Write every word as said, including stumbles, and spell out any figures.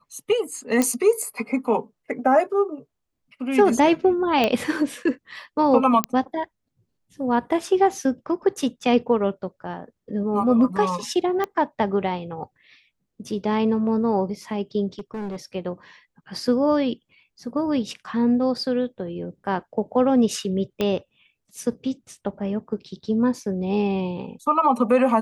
スピッツ、え、スピッツって結構、だいぶ古いそう、だいですよね。ぶ前。そうそう。もう、そんなもん、わた、そう、私がすっごくちっちゃい頃とか、もう、なるもう昔ほど。知らなかったぐらいの時代のものを最近聞くんですけど、なんかすごい、すごい感動するというか、心に染みて、スピッツとかよく聞きますね。そんなもん飛べるは